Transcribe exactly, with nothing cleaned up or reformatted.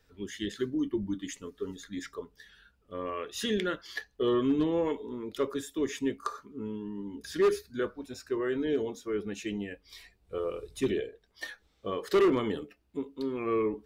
В случае, если будет убыточным, то не слишком сильно, но как источник средств для путинской войны он свое значение теряет. Второй момент.